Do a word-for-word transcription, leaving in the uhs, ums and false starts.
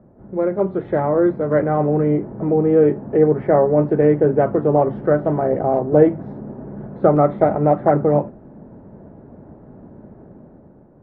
When it comes to showers, uh, right now I'm only I'm only able to shower once a day because that puts a lot of stress on my uh, legs. So I'm not I'm not trying to put on